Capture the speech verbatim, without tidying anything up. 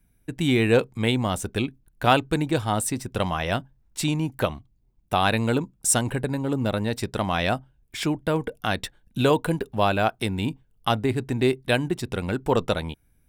രണ്ടായിരത്തിയേഴ് മെയ് മാസത്തിൽ കാൽപ്പനിക ഹാസ്യചിത്രമായ ചീനീ കം, താരങ്ങളും സംഘട്ടനങ്ങളും നിറഞ്ഞ ചിത്രമായ ഷൂട്ടൗട്ട് അറ്റ് ലോഖണ്ഡ് വാല എന്നീ അദ്ദേഹത്തിന്റെ രണ്ട് ചിത്രങ്ങൾ പുറത്തിറങ്ങി.